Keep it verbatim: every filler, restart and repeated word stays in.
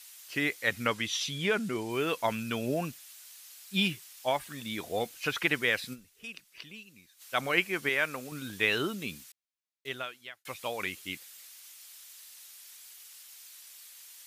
til, at når vi siger noget om nogen i offentlige rum, så skal det være sådan helt klinisk. Der må ikke være nogen ladning. Eller jeg forstår det ikke helt.